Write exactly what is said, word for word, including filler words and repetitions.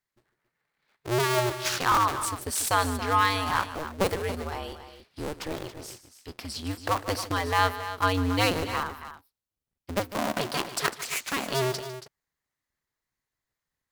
No chance of the sun drying up or withering away your dreams. Because you've got this, my love, I know you have. And before we get tucked straight into